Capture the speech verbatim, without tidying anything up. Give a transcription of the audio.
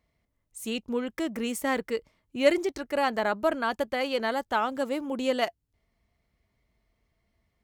Seat முழுக்க கிரீஸா இருக்கு, எரிஞ்சுட்டு இருக்குற அந்த ரப்பர் நாத்தத்த என்னால தாங்கவே முடியல.